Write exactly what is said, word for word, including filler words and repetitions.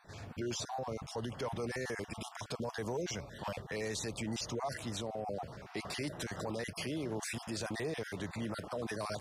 deux cents producteurs de lait du département des Vosges. Ouais. Et c'est une histoire qu'ils ont écrite, qu'on a écrite au fil des années. Depuis maintenant, on est dans la